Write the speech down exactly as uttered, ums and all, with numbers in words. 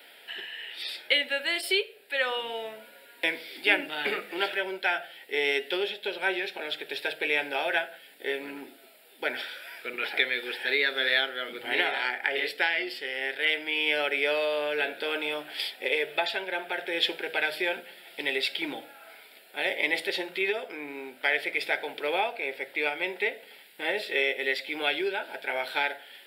Entonces sí, pero... Eh, Jan, vale. Una pregunta. Eh, todos estos gallos con los que te estás peleando ahora, eh, bueno, bueno, con los que me gustaría pelearme algún bueno, día. Ahí estáis, eh, Remy, Oriol, Antonio, eh, basan gran parte de su preparación en el esquimo. ¿Vale? En este sentido, mmm, parece que está comprobado que efectivamente, ¿sabes? Eh, el esquimo ayuda a trabajar